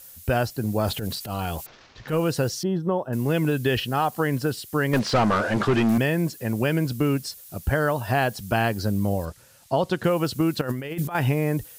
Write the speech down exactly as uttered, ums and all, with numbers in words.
best in Western style. Tecovas has seasonal and limited edition offerings this spring and summer, including men's and women's boots, apparel, hats, bags, and more. All Tecovas boots are made by hand,